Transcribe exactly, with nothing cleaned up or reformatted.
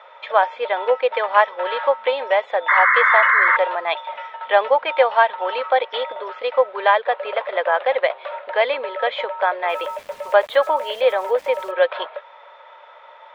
देशवासी रंगों के त्योहार होली को प्रेम व सद्भाव के साथ मिलकर मनाएं। रंगों के त्योहार होली पर एक दूसरे को गुलाल का तिलक लगाकर व गले मिलकर शुभकामनाएं दें। बच्चों को गीले रंगों से दूर रखें।